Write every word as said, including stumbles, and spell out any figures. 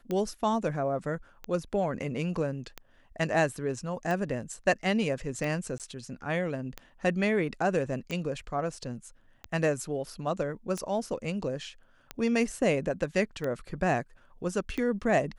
Wool's father, however, was born in England, and as there is no evidence that any of his ancestors in Ireland had married other than English Protestants, and as Wolfe's mother was also English, we may say that the victor of Quebec was a purebred